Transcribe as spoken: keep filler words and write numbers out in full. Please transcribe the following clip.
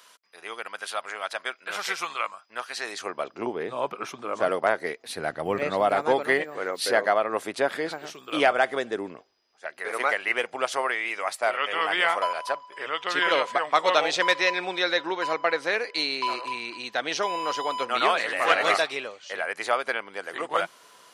Te digo que no metes en la próxima Champions. No Eso sí es, que, es un drama. No es que se disuelva el club, ¿eh? No, pero es un drama. O sea, lo que pasa es que se le acabó el pero renovar a Coque, pero, pero, se acabaron los fichajes y habrá que vender uno. O sea, quiero decir más... que el Liverpool ha sobrevivido a estar un año día, fuera de la Champions. El otro sí, día pero Paco juego... también se mete en el Mundial de Clubes, al parecer, y, claro. y, y también son no sé cuántos no, millones. No, el, el, el, el, kilos. el Atleti se va a meter en el Mundial de Clubes.